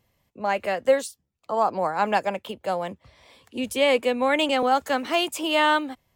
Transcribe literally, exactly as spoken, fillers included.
Micah. There's a lot more. I'm not going to keep going. You did. Good morning and welcome. Hey, Tim.